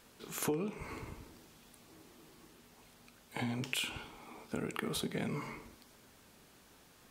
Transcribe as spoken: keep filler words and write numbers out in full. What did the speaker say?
full, and there it goes again.